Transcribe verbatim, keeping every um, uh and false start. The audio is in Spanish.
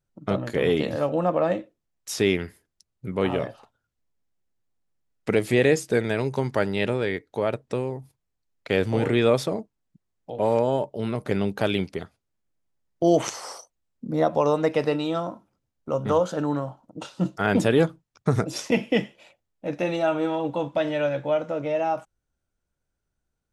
Dame Ok, tú. ¿Tienes alguna por ahí? sí, voy A yo. ver. ¿Prefieres tener un compañero de cuarto que es muy Uy. ruidoso Uf. o uno que nunca limpia? Uf. Mira por dónde que he tenido los Mm. dos en uno. Ah, ¿en serio? Sí. He tenido mismo un compañero de cuarto que era